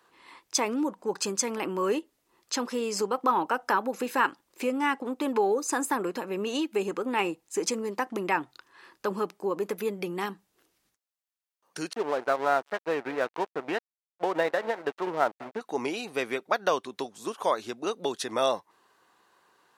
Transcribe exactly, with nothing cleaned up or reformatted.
tránh một cuộc chiến tranh lạnh mới. Trong khi dù bác bỏ các cáo buộc vi phạm, phía Nga cũng tuyên bố sẵn sàng đối thoại với Mỹ về hiệp ước này dựa trên nguyên tắc bình đẳng. Tổng hợp của biên tập viên Đình Nam. Thứ trưởng Ngoại giao Nga Sergei Ryabkov cho biết, bộ này đã nhận được công hàm chính thức của Mỹ về việc bắt đầu thủ tục rút khỏi hiệp ước bầu trời mờ.